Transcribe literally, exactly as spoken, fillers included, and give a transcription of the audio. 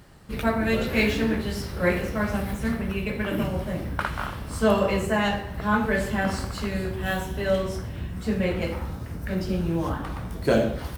Department of Education, which is great as far as I'm concerned, we need to get rid of the whole thing. So is that Congress has to pass bills to make it continue on? Okay.